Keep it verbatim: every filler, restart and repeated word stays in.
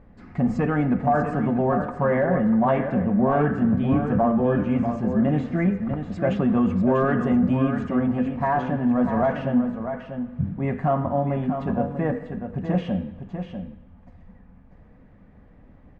Considering the parts of the Lord's Prayer in light of the words and deeds of our Lord Jesus' ministry, especially those words and deeds during his passion and resurrection, we have come only to the fifth petition.